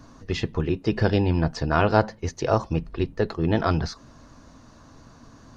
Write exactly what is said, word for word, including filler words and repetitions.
Als Politikerin im Nationalrat ist sie auch Mitglied der Grünen Andersrum.